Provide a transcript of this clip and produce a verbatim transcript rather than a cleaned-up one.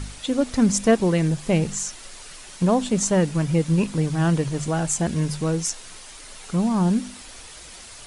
She looked him steadily in the face, and all she said when he had neatly rounded his last sentence was, "Go on."